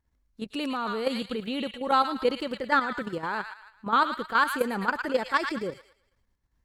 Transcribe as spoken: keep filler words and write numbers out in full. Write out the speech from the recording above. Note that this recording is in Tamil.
இட்லி மாவு இப்படி வீடு பூராவும் தெறிக்க விட்டுதான் ஆட்டுவியா? மாவுக்கு காசு என்ன மரத்துலயா காய்க்குது?